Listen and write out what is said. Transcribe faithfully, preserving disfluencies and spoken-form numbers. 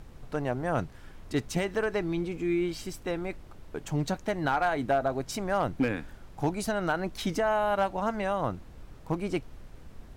어떠냐면 이제 제대로 된 민주주의 시스템이 정착된 나라이다라고 치면 네. 거기서는 나는 기자라고 하면 거기 이제